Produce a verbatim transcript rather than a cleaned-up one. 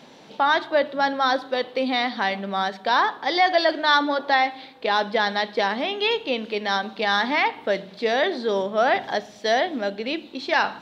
पांच वर्तमान मास पढ़ते हैं। हर मास का अलग अलग नाम होता है। क्या आप जानना चाहेंगे कि इनके नाम क्या हैं? फज्र, जोहर, असर, मगरिब, इशा।